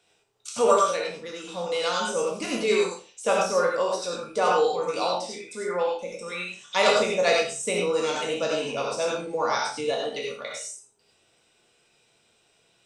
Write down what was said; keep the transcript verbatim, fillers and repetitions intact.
a workshop that I can really hone in on. So if I'm going to do some sort of Oster double where the all two, three-year-old pick three, I don't think that I can single in on anybody in the Oaks. I would be more apt to do that in a different race.